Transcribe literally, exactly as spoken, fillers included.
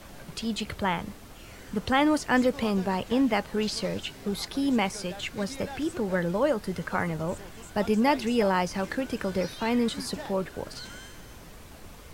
strategic plan. The plan was underpinned by in-depth research whose key message was that people were loyal to the carnival but did not realize how critical their financial support was.